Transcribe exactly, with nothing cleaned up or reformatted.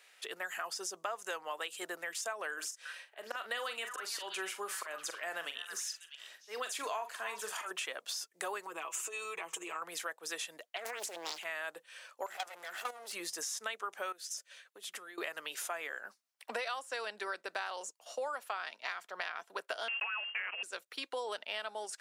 in their houses above them while they hid in their cellars, and not knowing if those soldiers were friends or enemies. They went through all kinds of hardships, going without food after the armies requisitioned everything they had, or having their homes used as sniper posts, which drew enemy fire. They also endured the battle's horrifying aftermath, with the undead of people and animals